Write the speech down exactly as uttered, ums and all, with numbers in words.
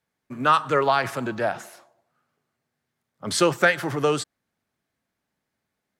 not their life unto death. I'm so thankful for those